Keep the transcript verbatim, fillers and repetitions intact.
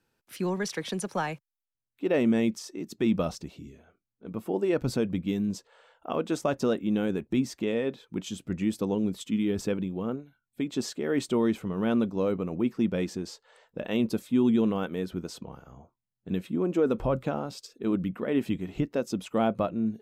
Fuel restrictions apply. G'day mates, it's B-Buster here. And before the episode begins, I would just like to let you know that Be Scared, which is produced along with Studio seventy-one, features scary stories from around the globe on a weekly basis that aim to fuel your nightmares with a smile. And if you enjoy the podcast, it would be great if you could hit that subscribe button